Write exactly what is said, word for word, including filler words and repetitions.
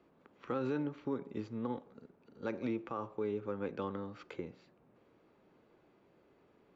Frozen food is not likely pathway for the McDonald's case.